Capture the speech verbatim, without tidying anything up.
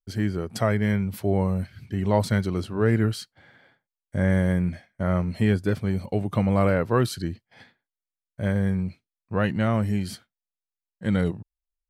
He's a tight end for the Los Angeles Raiders, and um, he has definitely overcome a lot of adversity. And right now he's in a